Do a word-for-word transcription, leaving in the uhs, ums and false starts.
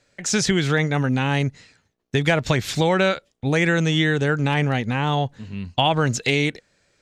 Texas, who is ranked number nine, they've got to play Florida later in the year. They're nine right now. Mm-hmm. Auburn's eight.